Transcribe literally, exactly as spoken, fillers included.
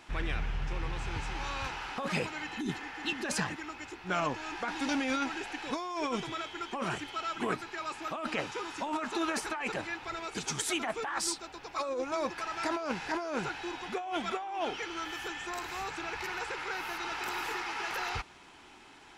Okay, eat, eat the side. Now, back to the middle. Good. All right, good. Okay, over to the striker. Did you see that pass? Oh, look. Come on, come on. Go, go.